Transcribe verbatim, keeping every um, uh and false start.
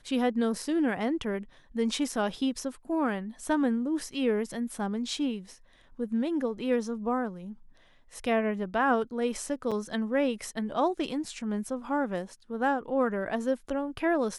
She had no sooner entered than she saw heaps of corn, some in loose ears and some in sheaves, with mingled ears of barley. Scattered about lay sickles and rakes and all the instruments of harvest, without order, as if thrown carelessly